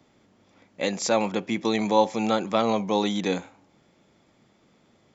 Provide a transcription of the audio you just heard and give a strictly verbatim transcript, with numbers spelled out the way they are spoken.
and some of the people involved were not vulnerable either